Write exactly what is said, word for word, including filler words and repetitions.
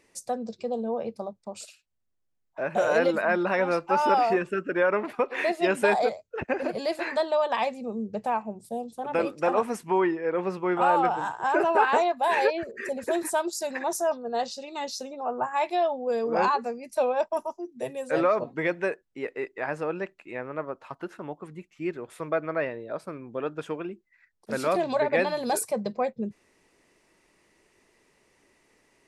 ستاندر كده اللي هو ايه تلتاشر. اقل ليفل اقل حاجه اتناشر. تلتاشر. يا اه ساتر يا رب. يا الليفل ساتر. ده الليفل ده اللي هو العادي بتاعهم، فاهم؟ فانا ده بقيت ده انا الاوفيس بوي الاوفيس بوي بقى اه الليفل. انا معايا بقى ايه تليفون سامسونج مثلا من عشرين عشرين ولا حاجة و- وقاعدة بيه تمام. الدنيا زي اللي هو الفل. بجد ي- ي- عايز اقول لك يعني انا اتحطيت في المواقف دي كتير، وخصوصا بقى ان انا يعني اصلا الموبايلات ده شغلي. فاللي هو الفكرة المرعبة ان انا اللي بجد ماسكة الديبارتمنت.